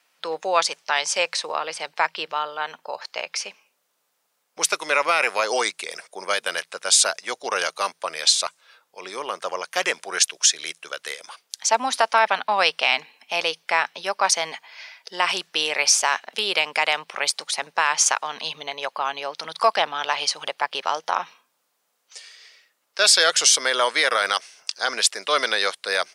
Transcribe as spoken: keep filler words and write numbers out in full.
vuosittain seksuaalisen väkivallan kohteeksi. Muistatko Mira väärin vai oikein, kun väitän, että tässä Joku Raja-kampanjassa oli jollain tavalla kädenpuristuksiin liittyvä teema? Sä muistat aivan oikein. Eli jokaisen lähipiirissä viiden kädenpuristuksen päässä on ihminen, joka on joutunut kokemaan lähisuhdeväkivaltaa. Tässä jaksossa meillä on vieraina Amnestyn toiminnanjohtaja